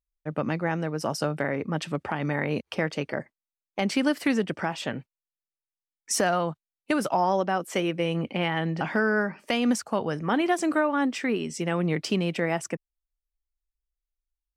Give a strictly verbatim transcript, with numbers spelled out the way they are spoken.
but my grandmother was also very much of a primary caretaker. And she lived through the Depression. So it was all about saving. And her famous quote was, money doesn't grow on trees. You know, when you're a teenager, you ask